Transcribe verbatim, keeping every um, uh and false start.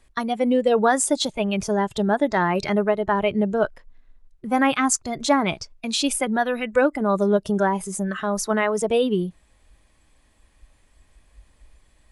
I never knew there was such a thing until after Mother died and I read about it in a book. Then I asked Aunt Janet, and she said Mother had broken all the looking glasses in the house when I was a baby.